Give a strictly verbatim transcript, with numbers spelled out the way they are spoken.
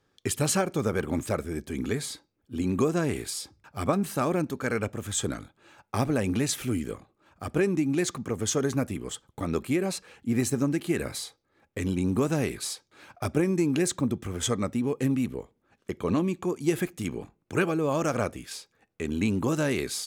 ¿Estás harto de avergonzarte de tu inglés? Lingoda es. Avanza ahora en tu carrera profesional. Habla inglés fluido. Aprende inglés con profesores nativos, cuando quieras y desde donde quieras. En Lingoda es. Aprende inglés con tu profesor nativo en vivo, económico y efectivo. Pruébalo ahora gratis. En Lingoda es.